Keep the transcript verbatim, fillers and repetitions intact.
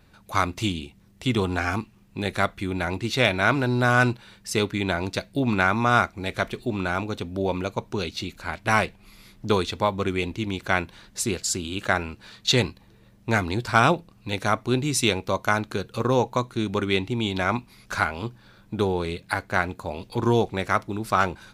ความถี่ที่โดนน้ำนะครับผิวหนังที่แช่น้ำนานๆเซลล์ผิวหนังจะอุ้มน้ำมากนะครับจะอุ้มน้ำก็จะบวมแล้วก็เปื่อยฉีกขาดได้โดยเฉพาะบริเวณที่มีการเสียดสีกันเช่นง่ามนิ้วเท้านะครับพื้นที่เสี่ยงต่อการเกิดโรคก็คือบริเวณที่มีน้ำขังโดยอาการของโรคนะครับคุณผู้ฟัง